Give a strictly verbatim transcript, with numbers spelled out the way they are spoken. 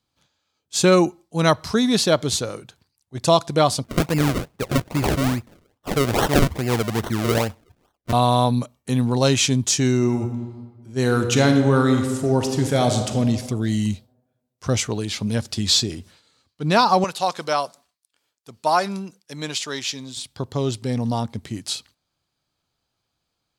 So in our previous episode, we talked about some companies um, in relation to their January fourth, twenty twenty-three press release from the F T C. But now I want to talk about the Biden administration's proposed ban on non-competes.